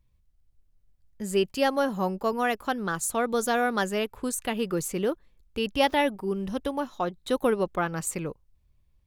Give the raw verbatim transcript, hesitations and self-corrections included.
যেতিয়া মই হংকঙৰ এখন মাছৰ বজাৰৰ মাজেৰে খোজ কাঢ়ি গৈছিলো তেতিয়া তাৰ গোন্ধটো মই সহ্য কৰিব পৰা নাছিলো।